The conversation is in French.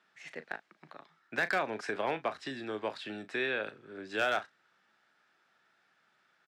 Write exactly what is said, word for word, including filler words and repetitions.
n'existait pas encore. D'accord, donc c'est vraiment parti d'une opportunité euh, via l'art.